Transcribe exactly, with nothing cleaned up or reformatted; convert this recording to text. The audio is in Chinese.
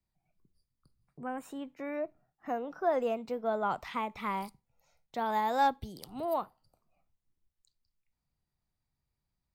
王羲之很可怜这个老太太，找来了笔墨，